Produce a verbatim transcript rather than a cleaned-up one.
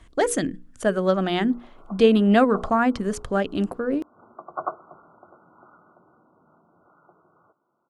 "Listen," said the little man, deigning no reply to this polite inquiry.